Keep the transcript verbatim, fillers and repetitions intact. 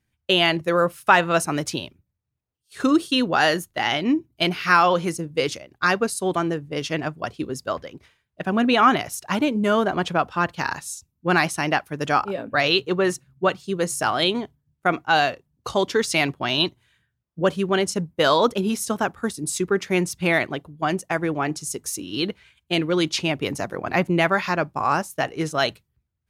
and there were five of us on the team. Who he was then and how his vision, I was sold on the vision of what he was building. If I'm going to be honest, I didn't know that much about podcasts when I signed up for the job, yeah. right? It was what he was selling from a culture standpoint, what he wanted to build. And he's still that person, super transparent, like wants everyone to succeed and really champions everyone. I've never had a boss that is like,